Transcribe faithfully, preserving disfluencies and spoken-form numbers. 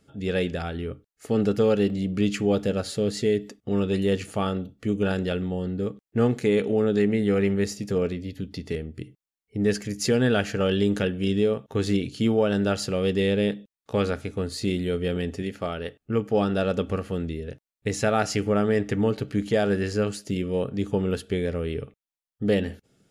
di Ray Dalio, fondatore di Bridgewater Associates, uno degli hedge fund più grandi al mondo, nonché uno dei migliori investitori di tutti i tempi. In descrizione lascerò il link al video, così chi vuole andarselo a vedere, cosa che consiglio ovviamente di fare, lo può andare ad approfondire e sarà sicuramente molto più chiaro ed esaustivo di come lo spiegherò io. Bene,